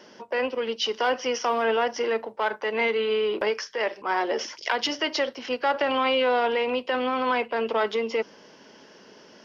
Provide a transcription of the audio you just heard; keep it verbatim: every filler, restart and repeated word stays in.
pentru licitații sau în relațiile cu partenerii externi mai ales. Aceste certificate noi le emitem nu numai pentru agenții